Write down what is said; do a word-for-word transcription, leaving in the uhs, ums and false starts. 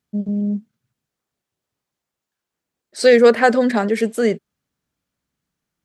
嗯。所以说他通常就是自己